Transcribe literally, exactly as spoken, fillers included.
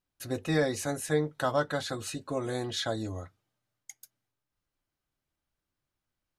Harrez betea izan zen Cabacas auziko lehen saioa.